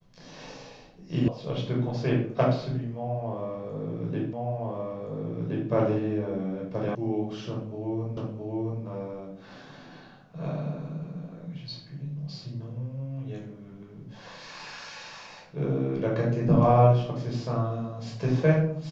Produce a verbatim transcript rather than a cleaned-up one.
Et je te conseille absolument euh, les bancs, euh, les palais, euh, palais Bourg, Schönbrunn, Schönbrunn, euh, euh, je ne sais plus les noms, sinon il y a le, euh, la cathédrale, je crois que c'est Saint-Stéphane,